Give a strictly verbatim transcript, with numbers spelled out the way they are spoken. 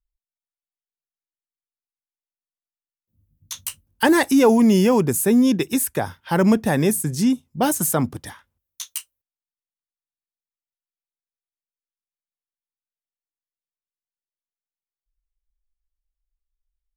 Ana iya wuni yau da sanyi da iska har mutane su ji ba su son fita.